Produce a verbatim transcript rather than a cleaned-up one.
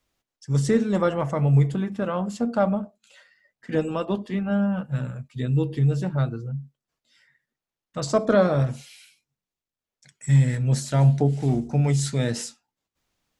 Se você levar de uma forma muito literal, você acaba criando uma doutrina, uh, criando doutrinas erradas, né? Então, só para é, mostrar um pouco como isso é